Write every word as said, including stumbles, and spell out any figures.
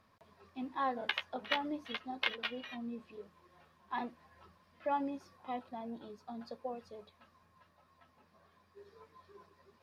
In adults, a promise is not a read-only view, and promise pipelining is unsupported.